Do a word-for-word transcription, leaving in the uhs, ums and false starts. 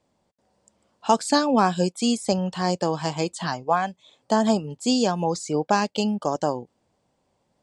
學生話佢知聖泰道係喺柴灣，但係唔知有冇小巴經嗰度